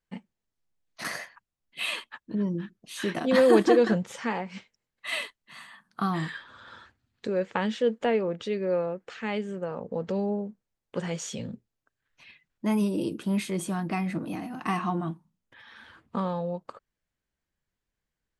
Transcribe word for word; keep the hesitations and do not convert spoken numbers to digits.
嗯，是的。因为我这个很菜。嗯。对，凡是带有这个拍子的，我都不太行。那你平时喜欢干什么呀？有爱好吗？嗯，我可